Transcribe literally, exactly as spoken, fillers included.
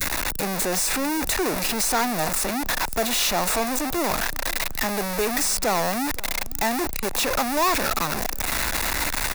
In this room, too, he saw nothing but a shelf over the door, and a big stone and a pitcher of water on it.